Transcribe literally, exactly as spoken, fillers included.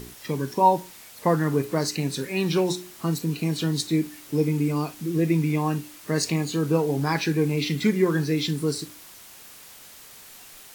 October twelfth. Partnered with Breast Cancer Angels, Huntsman Cancer Institute, Living Beyond, Living Beyond Breast Cancer. Bill will match your donation to the organizations listed